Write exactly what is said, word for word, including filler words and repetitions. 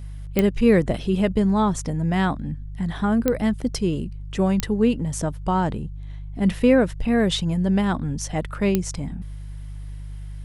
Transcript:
It appeared that he had been lost in the mountain, and hunger and fatigue, joined to weakness of body, and fear of perishing in the mountains, had crazed him.